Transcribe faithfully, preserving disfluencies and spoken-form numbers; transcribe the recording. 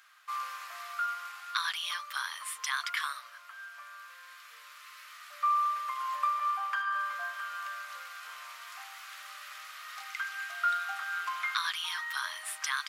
audio buzz dot com. audio buzz dot com.